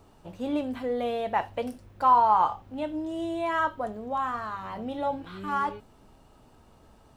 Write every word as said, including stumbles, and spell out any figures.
อย่างที่ริมทะเลแบบเป็นเกาะเงียบๆหวานๆมีลมพัด